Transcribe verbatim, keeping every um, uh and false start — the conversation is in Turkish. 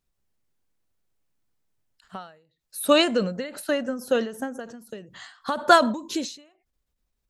Hayır. Soyadını, direkt soyadını söylesen zaten soyadı. Hatta bu kişi